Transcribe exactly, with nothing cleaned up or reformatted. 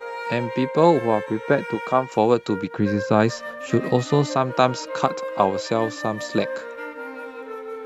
And people who are prepared to come forward to be criticized should also sometimes cut ourselves some slack.